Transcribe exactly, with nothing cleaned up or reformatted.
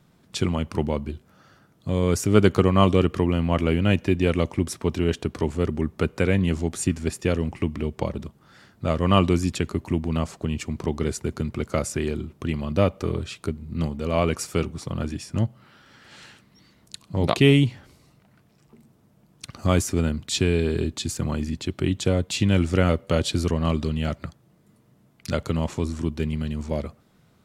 cel mai probabil. Se vede că Ronaldo are probleme mari la United, iar la club se potrivește proverbul pe teren e vopsit vestiarul în club Leopardo. Da, Ronaldo zice că clubul n-a făcut niciun progres de când plecase el prima dată și că nu, de la Alex Ferguson a zis, nu? Ok. Da. Hai să vedem ce, ce se mai zice pe aici. Cine îl vrea pe acest Ronaldo în iarnă? Dacă nu a fost vrut de nimeni în vară.